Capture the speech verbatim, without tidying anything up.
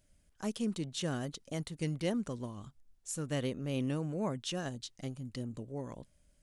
I came to judge and to condemn the law, so that it may no more judge and condemn the world.